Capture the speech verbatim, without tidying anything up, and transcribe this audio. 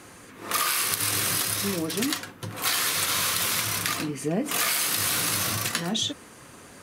можем вязать наши